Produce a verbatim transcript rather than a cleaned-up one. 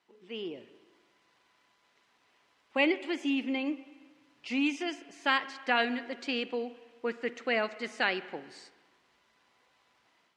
there. When it was evening, Jesus sat down at the table with the twelve disciples.